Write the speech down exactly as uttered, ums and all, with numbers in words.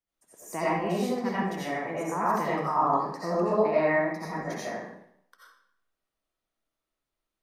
Stagnation temperature is often called total air temperature.